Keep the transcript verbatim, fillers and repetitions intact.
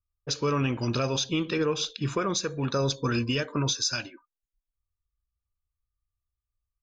fueron encontrados íntegros y fueron sepultados por el diácono Cesario.